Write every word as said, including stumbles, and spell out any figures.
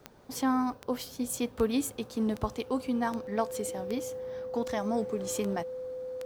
Ancien officier de police et qu'il ne portait aucune arme lors de ses services, contrairement aux policiers de maintenant.